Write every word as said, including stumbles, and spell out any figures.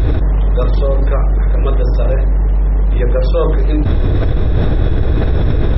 garsoorka maxkamadda sare iyo garsoorka in